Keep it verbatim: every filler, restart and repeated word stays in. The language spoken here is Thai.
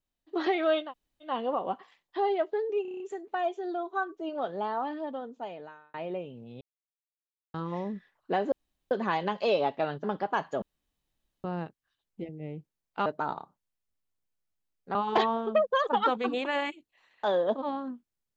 ไม่ไม่นางนางก็บอกว่าเธออย่าเพิ่งทิ้งฉันไปฉันรู้ความจริงหมดแล้วว่าเธอโดนใส่ร้ายอะไรอย่างนี้เอาแล้วสุดสุดท้ายนางเอกอะกำลังจะมันก็ตัดจบว่ายังไงเอาจะต่ออ๋อตัดจบอย่างนี้เลยเอโอ้อ